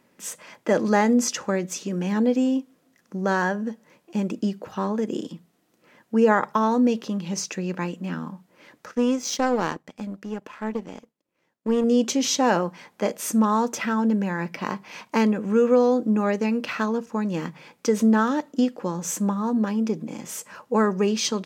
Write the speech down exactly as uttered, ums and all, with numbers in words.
that lends towards humanity, love, and equality. We are all making history right now. Please show up and be a part of it. We need to show that small town America and rural Northern California does not equal small-mindedness or racial